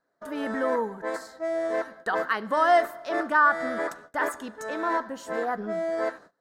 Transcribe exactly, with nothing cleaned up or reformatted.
wie Blut. Doch ein Wolf im Garten, das gibt immer Beschwerden.